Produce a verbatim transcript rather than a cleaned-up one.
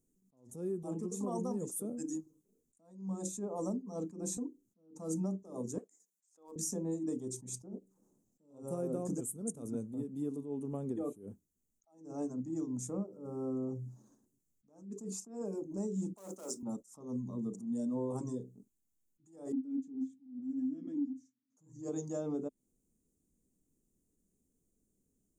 altı ayı doldurmadın mı yoksa? Dediğim, aynı maaşı alan arkadaşım tazminat da alacak. İşte o bir seneyi de geçmişti. altı ee, ayda almıyorsun değil mi tazminat? Bir, bir yılı doldurman gerekiyor. Yok. Aynen aynen bir yılmış o. Ee, ben bir tek işte ne ihbar tazminatı falan alırdım. Yani o hani bir ay daha çalışmıyor. Hemen git. Yarın gelmeden